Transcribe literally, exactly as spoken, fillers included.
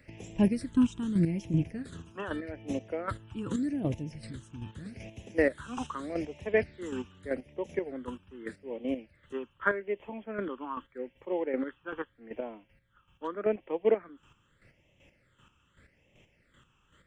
박유석 통신원 안녕하십니까? 네, 안녕하십니까? 예, 오늘은 어떤 소식이었습니까? 네, 한국 강원도 태백시에 위치한 기독교 공동체 예수원이 제팔 기 청소년 노동학교 프로그램을 시작했습니다. 오늘은 더불어 함께